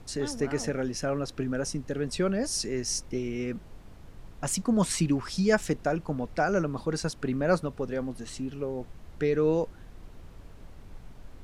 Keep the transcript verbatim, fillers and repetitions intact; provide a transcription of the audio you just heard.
este, oh, wow. que se realizaron las primeras intervenciones, este, así como cirugía fetal como tal, a lo mejor esas primeras no podríamos decirlo, pero